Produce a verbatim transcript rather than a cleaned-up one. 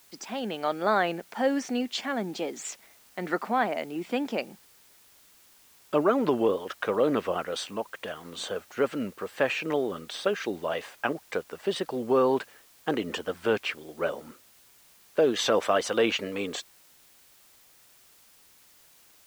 Entertaining online pose new challenges and require new thinking. Around the world, coronavirus lockdowns have driven professional and social life out of the physical world and into the virtual realm. Though self-isolation means